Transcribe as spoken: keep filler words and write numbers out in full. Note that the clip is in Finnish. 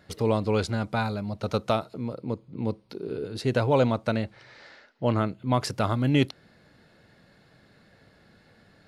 jos tullaan tulisi näin päälle, mutta tota, mut, mut, siitä huolimatta niin onhan, maksetaanhan me nyt